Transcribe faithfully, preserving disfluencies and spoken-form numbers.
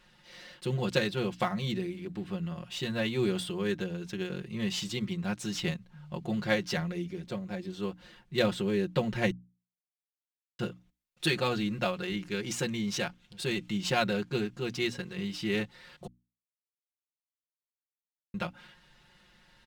中国在做防疫的一个部分哦，现在又有所谓的这个，因为习近平他之前哦公开讲了一个状态，就是说要所谓的动态的最高领导的一个一声令下，所以底下的各各阶层的一些领导